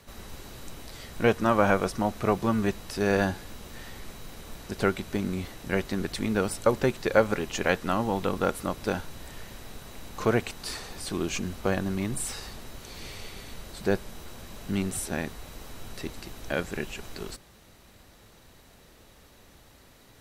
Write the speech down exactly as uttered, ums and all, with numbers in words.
Right now I have a small problem with uh, the target being right in between those. I'll take the average right now, although that's not the correct solution by any means. So that means I take the average of those.